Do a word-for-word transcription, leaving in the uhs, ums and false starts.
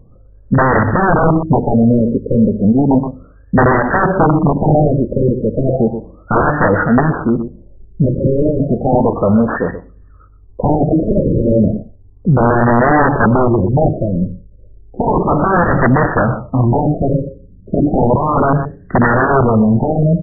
mara tano nikanunua kitendo kingine, mara tatu nikanunua kitendo cha tatu, halafu Alhamisi nikanunua kitendo cha mwisho. Kwa hiyo maana yake moja basi kwa habari kabisa ambapo kiko rara kinaraza nyingine